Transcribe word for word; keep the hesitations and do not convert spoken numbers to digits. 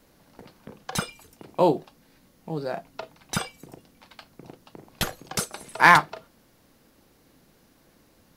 Oh, what was that? Ow!